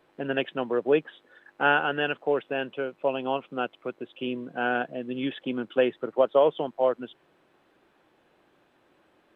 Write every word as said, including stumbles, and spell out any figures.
in the next number of weeks. Uh, and then, of course, then to following on from that, to put the scheme, uh, and the new scheme in place. But what's also important is